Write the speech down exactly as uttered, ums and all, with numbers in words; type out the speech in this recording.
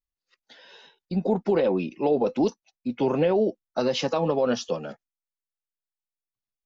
Incorporeu-hi l'ou batut i torneu-ho a deixatar una bona estona.